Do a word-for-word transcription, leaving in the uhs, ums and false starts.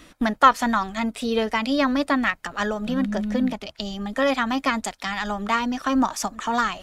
เหมือนตอบสนองทันทีโดยการที่ยังไม่ตระหนักกับอารมณ์ที่มันเกิดขึ้นกับตัวเองมันก็เลยทำให้การจัดการอารมณ์ได้ไม่ค่อยเหมาะสมเท่าไหร่